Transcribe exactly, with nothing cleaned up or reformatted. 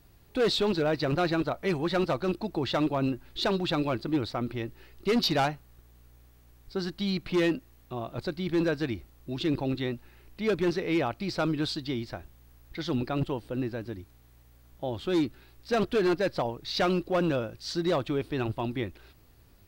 对使用者来讲，他想找，哎，我想找跟 Google 相关、项目相关的，这边有三篇，点起来，这是第一篇啊、呃，这第一篇在这里，无限空间；第二篇是 A R， 第三篇就是世界遗产，这是我们刚做分类在这里。哦，所以这样对人在找相关的资料就会非常方便。